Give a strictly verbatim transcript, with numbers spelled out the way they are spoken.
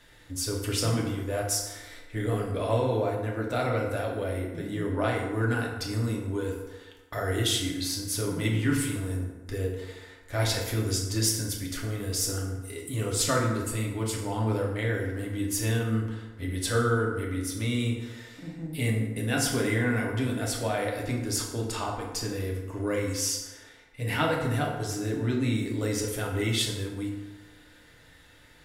And so for some of you, that's, you're going, oh, I never thought about it that way. But you're right, we're not dealing with our issues. And so maybe you're feeling that, gosh, I feel this distance between us. And I'm, you know, starting to think, what's wrong with our marriage? Maybe it's him, maybe it's her, maybe it's me. Mm-hmm. And and that's what Aaron and I were doing. That's why I think this whole topic today of grace and how that can help is that it really lays a foundation that we